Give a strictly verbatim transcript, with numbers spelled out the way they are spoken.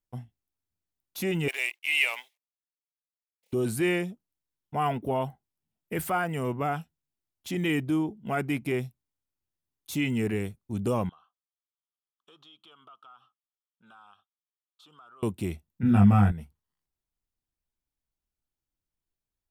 Chinyere Iyom, Dozie Nwankwọ, Ifeanyị Ụba, Chinedu Nwadike, Chinyere Udoma, Ejike Mbaka na Chimaroke Nnamani.